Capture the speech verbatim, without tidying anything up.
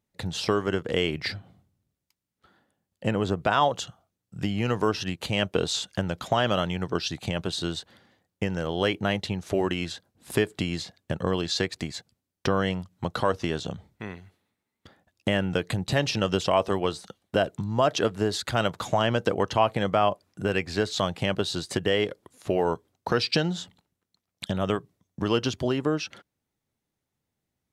conservative age. And it was about the university campus and the climate on university campuses in the late nineteen forties, fifties, and early sixties during McCarthyism. Hmm. And the contention of this author was that much of this kind of climate that we're talking about that exists on campuses today for Christians and other religious believers